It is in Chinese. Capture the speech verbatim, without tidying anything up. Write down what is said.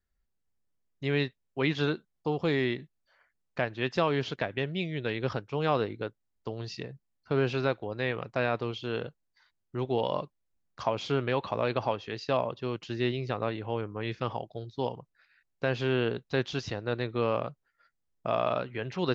因为我一直都会感觉教育是改变命运的一个很重要的一个东西，特别是在国内嘛，大家都是如果考试没有考到一个好学校，就直接影响到以后有没有一份好工作嘛。但是在之前的那个呃原著的